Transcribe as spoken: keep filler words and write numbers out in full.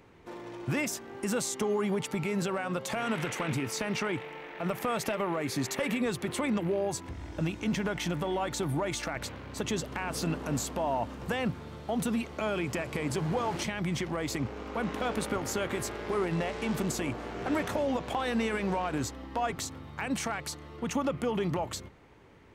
This is a story which begins around the turn of the twentieth century and the first ever races, taking us between the wars and the introduction of the likes of racetracks such as Assen and Spa. Then onto the early decades of World Championship racing, when purpose-built circuits were in their infancy, and recall the pioneering riders, bikes and tracks which were the building blocks